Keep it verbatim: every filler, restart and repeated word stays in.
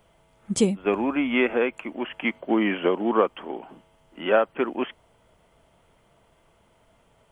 जी। जरूरी ये है कि उसकी कोई जरूरत हो या फिर उस